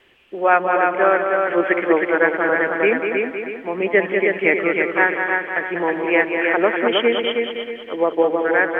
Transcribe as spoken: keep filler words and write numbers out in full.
و مامدار روزی که بوداره کنه رفتیم ما میدونیم که یک روز پس از این ماموریت خلاص میشیم و با وزارت